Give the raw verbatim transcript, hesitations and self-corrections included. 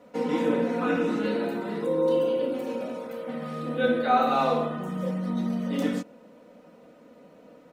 hidup manusia. Dan kalau hidup